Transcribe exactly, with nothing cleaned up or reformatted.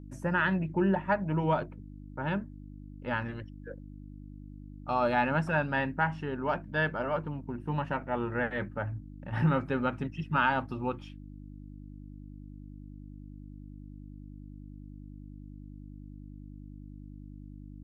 بس انا عندي كل حد له وقته، فاهم؟ يعني مش اه يعني مثلا ما ينفعش الوقت ده يبقى الوقت ام كلثوم اشغل راب، فاهم؟ يعني ما بت- ما بتمشيش معايا، ما بتظبطش.